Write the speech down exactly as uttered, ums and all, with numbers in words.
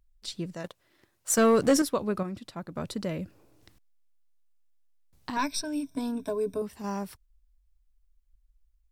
achieve that. So this is what we're going to talk about today. I actually think that we both have